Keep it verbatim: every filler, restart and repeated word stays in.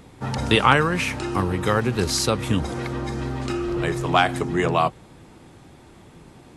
The Irish are regarded as subhuman. If the lack of real op